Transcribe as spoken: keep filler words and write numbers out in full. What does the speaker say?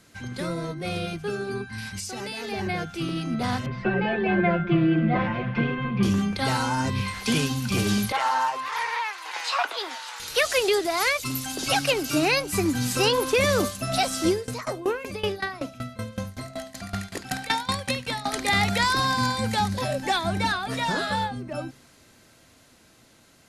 Dormez-vous, sonnez les mertinades, sonnez les mertinades, ding ding dong, ding ding dong. Chucky, you can do that. You can dance and sing too. Just use that word they like. No, no, no, no, no, no, no, no, no.